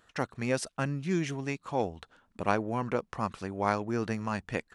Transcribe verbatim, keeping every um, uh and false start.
struck me as unusually cold, but I warmed up promptly while wielding my pick.